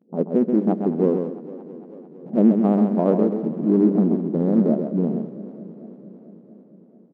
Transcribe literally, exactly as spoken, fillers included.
I think we have to work ten times harder to really understand that, you know,